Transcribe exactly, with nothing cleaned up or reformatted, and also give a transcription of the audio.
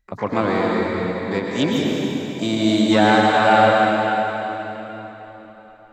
a forma de, de Teams y ya